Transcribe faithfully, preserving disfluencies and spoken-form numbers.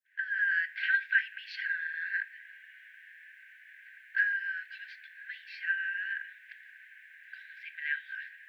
เอ่อถ้าไฟไม่ช้าเอ่อคอสตูมไม่ช้าคงเสร็จไปแล้วค่ะ